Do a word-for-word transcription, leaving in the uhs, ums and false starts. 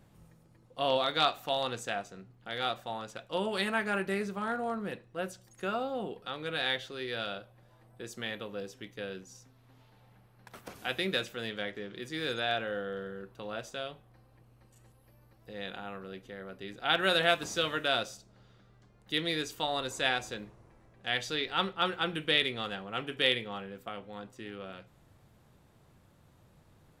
Oh, I got Fallen Assassin. I got Fallen Assassin. Oh, and I got a Days of Iron ornament. Let's go. I'm gonna actually uh, dismantle this because I think that's really effective. It's either that or Telesto. And I don't really care about these. I'd rather have the Silver Dust. Give me this Fallen Assassin. Actually, I'm I'm I'm debating on that one. I'm debating on it if I want to. Uh,